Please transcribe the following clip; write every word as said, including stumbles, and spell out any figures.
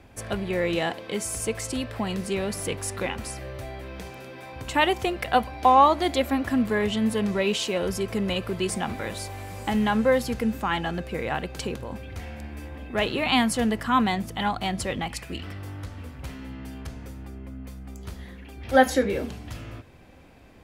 of urea is sixty point zero six grams. Try to think of all the different conversions and ratios you can make with these numbers, and numbers you can find on the periodic table. Write your answer in the comments and I'll answer it next week. Let's review.